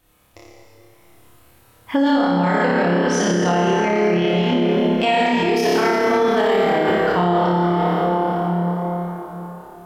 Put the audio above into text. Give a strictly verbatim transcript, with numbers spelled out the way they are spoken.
Hello, I'm Margaret Rose of Bodywear Reading, and here's an article that I wrote called